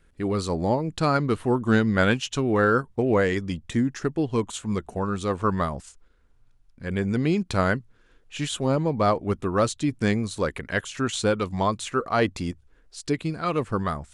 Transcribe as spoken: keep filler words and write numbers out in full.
It was a long time before Grim managed to wear away the two triple hooks from the corners of her mouth, and in the meantime she swam about with the rusty things like an extra set of monster eye teeth sticking out of her mouth.